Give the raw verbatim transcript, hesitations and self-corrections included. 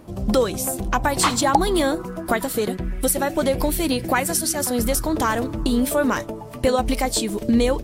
dois. A partir de amanhã, quarta-feira, você vai poder conferir quais associações descontaram e informar pelo aplicativo Meu